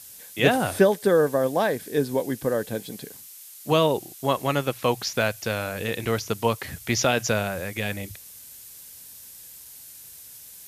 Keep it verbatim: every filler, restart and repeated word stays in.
Yeah. The filter of our life is what we put our attention to. Well, one of the folks that uh, endorsed the book, besides uh, a guy named